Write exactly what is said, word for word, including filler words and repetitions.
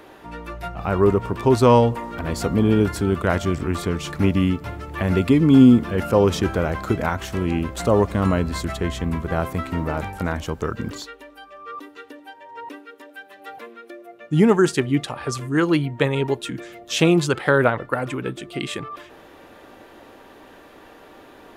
I wrote a proposal and I submitted it to the Graduate Research Committee, and they gave me a fellowship that I could actually start working on my dissertation without thinking about financial burdens. The University of Utah has really been able to change the paradigm of graduate education.